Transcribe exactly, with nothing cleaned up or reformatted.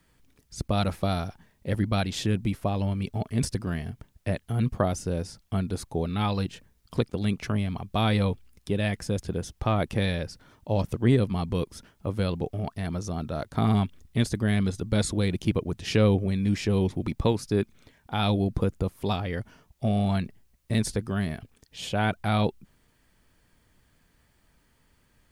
Spotify. Everybody should be following me on Instagram at unprocessed underscore knowledge. Click the link tree in my bio. Get access to this podcast. All three of my books available on amazon dot com. Instagram is the best way to keep up with the show. When new shows will be posted, I will put the flyer on Instagram. Shout out